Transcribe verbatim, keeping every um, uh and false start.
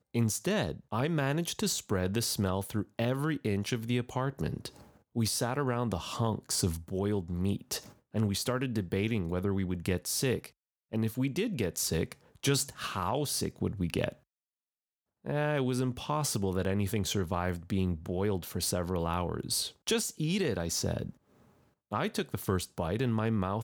Instead, I managed to spread the smell through every inch of the apartment. We sat around the hunks of boiled meat, and we started debating whether we would get sick, and if we did get sick, just how sick would we get? Eh, it was impossible that anything survived being boiled for several hours. Just eat it, I said. I took the first bite and my mouth